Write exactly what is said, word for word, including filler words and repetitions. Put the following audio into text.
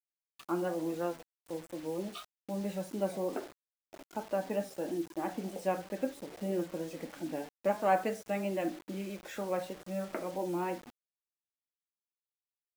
андарды ыйжап болсо болот. он беш жасында сол катты операция аппендицит жарылып кетип, сол тренировкада жүрүп кеткенде. Бирок операциядан кийин эки үч жыл вообще тренировкага болмайт.